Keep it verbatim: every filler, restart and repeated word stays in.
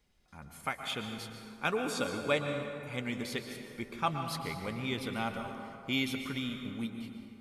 and factions, and also when Henry the Sixth becomes king, when he is an adult, he is a pretty weak